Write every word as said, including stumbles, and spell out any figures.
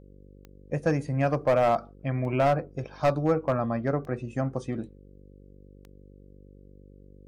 Está diseñado para emular el hardware con la mayor precisión posible.